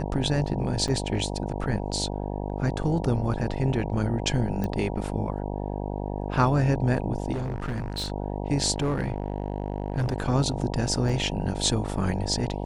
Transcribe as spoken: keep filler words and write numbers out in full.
and presented my sisters to the prince. I told them what had hindered my return the day before, how I had met with the young prince, his story, and the cause of the desolation of so fine a city.